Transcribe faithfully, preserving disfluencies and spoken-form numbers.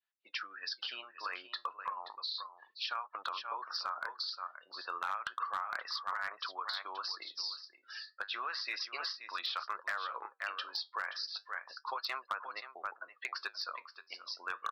He drew his keen blade of bronze, sharpened on both sides, and with a loud cry sprang towards Ulysses. But Ulysses instantly shot an arrow into his breast that caught him by the nipple and fixed itself in his liver.